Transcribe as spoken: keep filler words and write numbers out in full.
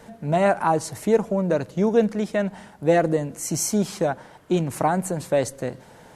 Mehr als vierhundert Jugendlichen werden sie sich in Franzensfeste